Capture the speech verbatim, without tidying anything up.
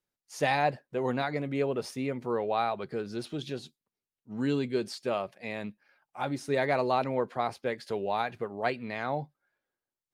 sad that we're not going to be able to see him for a while, because this was just really good stuff. And obviously I got a lot more prospects to watch, but right now